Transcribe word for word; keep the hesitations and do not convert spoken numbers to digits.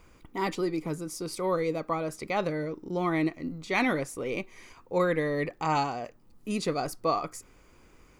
Naturally, because it's the story that brought us together, Lauren generously ordered uh, each of us books.